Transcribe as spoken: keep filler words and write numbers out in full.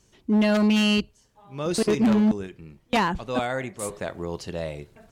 no meat. Mostly gluten. No gluten. Yeah. Although I already broke that rule today.